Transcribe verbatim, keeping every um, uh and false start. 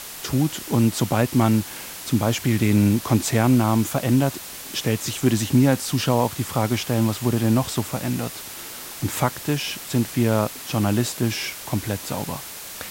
tut. Und sobald man zum Beispiel den Konzernnamen verändert, stellt sich, würde sich mir als Zuschauer auch die Frage stellen, was wurde denn noch so verändert? Und faktisch sind wir journalistisch komplett sauber.